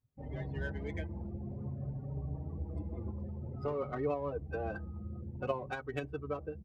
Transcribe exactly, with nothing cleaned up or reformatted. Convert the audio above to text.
You guys here every weekend? So, are you all at, uh, at all apprehensive about this?